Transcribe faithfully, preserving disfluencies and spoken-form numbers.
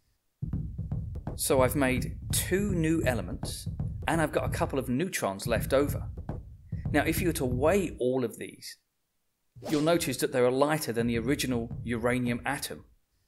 So I've made two new elements, and I've got a couple of neutrons left over. Now if you were to weigh all of these, you'll notice that they are lighter than the original uranium atom.